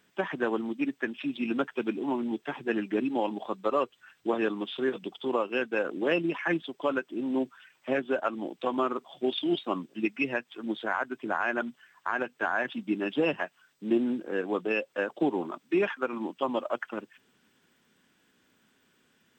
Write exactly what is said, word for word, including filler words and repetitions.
المتحدة والمدير التنفيذي لمكتب الأمم المتحدة للجريمة والمخدرات وهي المصرية الدكتورة غادة والي، حيث قالت إنه هذا المؤتمر خصوصا لجهة مساعدة العالم على التعافي بنجاحة من وباء كورونا. بيحضر المؤتمر أكثر